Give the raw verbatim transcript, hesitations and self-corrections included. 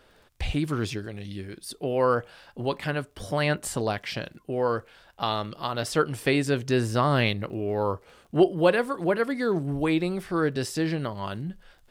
pavers you're going to use, or what kind of plant selection, or um, on a certain phase of design, or wh- whatever whatever you're waiting for a decision on.